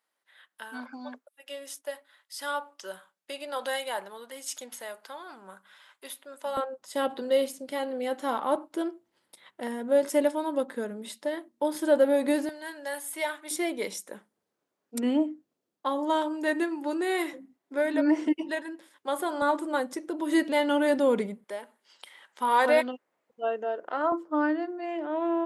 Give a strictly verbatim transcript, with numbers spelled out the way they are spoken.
Ee, Hı ama hı. sonra gel işte şey yaptı. Bir gün odaya geldim. Odada hiç kimse yok, tamam mı? Üstümü falan şey yaptım, değiştim, kendimi yatağa attım. Ee, böyle telefona bakıyorum işte. O sırada böyle gözümün önünden siyah bir şey geçti. Ne? Allah'ım dedim, bu ne? Böyle Ne? poşetlerin masanın altından çıktı, poşetlerin oraya doğru gitti. Fare. Paranormal olaylar. Aa, fare mi? Aa.